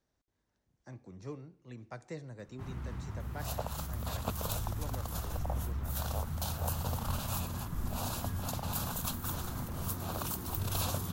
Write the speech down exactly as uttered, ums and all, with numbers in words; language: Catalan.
En conjunt, l'impacte és negatiu d'intensitat baixa, encara que compatible amb les mesures proposades.